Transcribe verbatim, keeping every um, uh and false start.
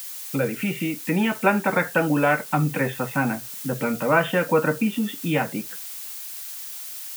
L'edifici tenia planta rectangular amb tres façanes, de planta baixa, quatre pisos i àtic.